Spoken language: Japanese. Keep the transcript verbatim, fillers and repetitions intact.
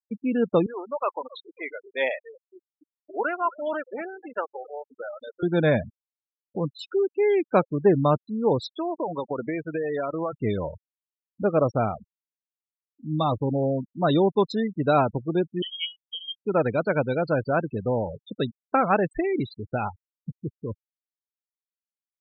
できるというのがこの中継学で、俺はこれ便利だと思うんだよね。それでね、この地区計画で町を市町村がこれベースでやるわけよ。だからさ、まあその、まあ用途地域だ、特別地区だでガチャガチャガチャガチャあるけど、ちょっと一旦あれ整理してさ、